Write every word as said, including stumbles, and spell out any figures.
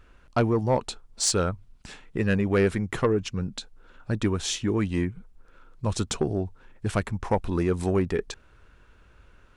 I will not, sir, in any way of encouragement, I do assure you. Not at all, if I can properly avoid it.